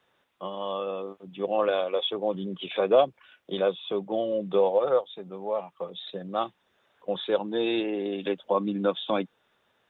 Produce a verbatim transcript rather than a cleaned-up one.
euh, durant la, la seconde intifada. Et la seconde horreur, c'est de voir ses mains concerner les trois mille neuf cents